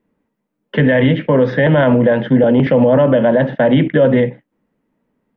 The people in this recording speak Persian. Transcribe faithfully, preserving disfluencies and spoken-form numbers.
که در یک پروسه معمولا طولانی شما را به غلط فریب داده